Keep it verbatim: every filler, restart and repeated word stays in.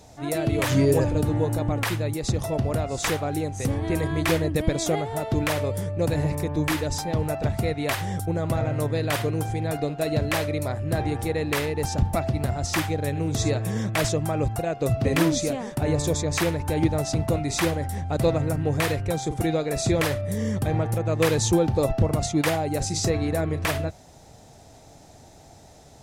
Diario, yeah. Muestra tu boca partida y ese ojo morado. Sé valiente, tienes millones de personas a tu lado. No dejes que tu vida sea una tragedia, una mala novela con un final donde hayan lágrimas. Nadie quiere leer esas páginas, así que renuncia a esos malos tratos, denuncia. Hay asociaciones que ayudan sin condiciones a todas las mujeres que han sufrido agresiones. Hay maltratadores sueltos por la ciudad y así seguirá mientras nadie